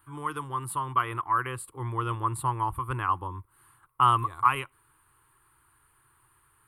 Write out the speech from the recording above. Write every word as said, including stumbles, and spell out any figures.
more than one song by an artist or more than one song off of an album. Um, yeah. I